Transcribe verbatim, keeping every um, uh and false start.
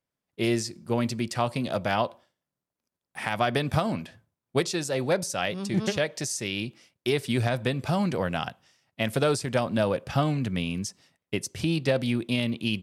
is going to be talking about Have I Been Pwned, which is a website mm-hmm. to check to see if you have been pwned or not. And for those who don't know what pwned means, it's P W N E